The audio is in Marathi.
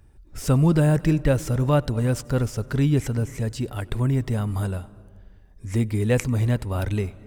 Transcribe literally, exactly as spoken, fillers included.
समुदायातील त्या सर्वात वयस्कर सक्रिय सदस्याची आठवण येते आम्हाला, जे गेल्याच महिन्यात वारले.